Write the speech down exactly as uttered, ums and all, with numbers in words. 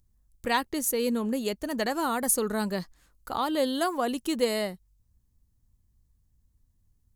Practice செய்யணும்னு எத்தன தடவ ஆட சொல்றாங்க, காலெல்லாம் வலிக்குதே.